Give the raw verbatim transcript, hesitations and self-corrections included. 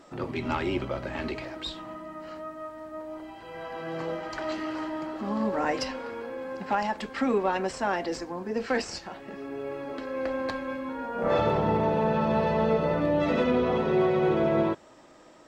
Don't be naive about the handicaps. All right. If I have to prove I'm a scientist, it won't be the first time.